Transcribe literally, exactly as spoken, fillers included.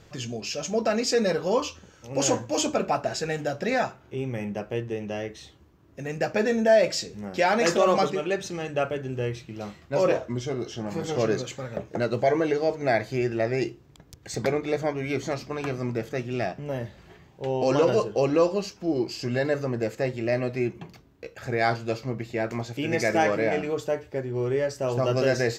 Ας πούμε, όταν είσαι ενεργός, ναι. πόσο, πόσο περπατάς, ενενήντα τρία? Είμαι ενενήντα πέντε ενενήντα έξι. ενενήντα πέντε ενενήντα έξι. Ναι. Και αν έχεις τραυματι... με βλέπεις με ενενήντα πέντε ενενήντα έξι κιλά. Ωραία. Μισό λεπτό, να το πάρουμε λίγο από την αρχή, δηλαδή σε παίρνουν τηλέφωνο του γιου εφ σι να σου πούνε για εβδομήντα επτά κιλά. Ναι. Ο, ο, λόγο, ο λόγος που σου λένε εβδομήντα επτά κιλά είναι ότι χρειάζονται, ας πούμε, π.χ. άτομα σε αυτή την κατηγορία. Είναι λίγο στα κατηγορία στα ογδόντα τέσσερα.